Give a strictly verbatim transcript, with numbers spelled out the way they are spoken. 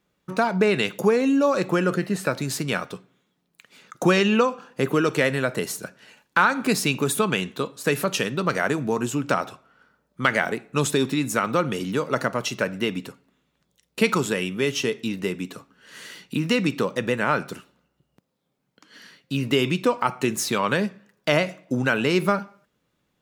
Bene, quello è quello che ti è stato insegnato. Quello è quello che hai nella testa. Anche se in questo momento stai facendo magari un buon risultato. Magari non stai utilizzando al meglio la capacità di debito. Che cos'è invece il debito? Il debito è ben altro. Il debito, attenzione, è una leva